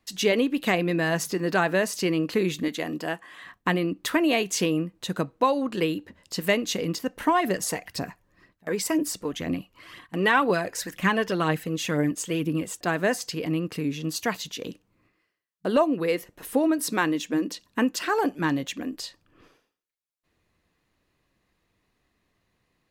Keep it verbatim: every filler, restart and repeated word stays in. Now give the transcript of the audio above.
Jenny became immersed in the diversity and inclusion agenda, and in twenty eighteen took a bold leap to venture into the private sector. Very sensible, Jenny. And now works with Canada Life Insurance, leading its diversity and inclusion strategy, along with performance management and talent management.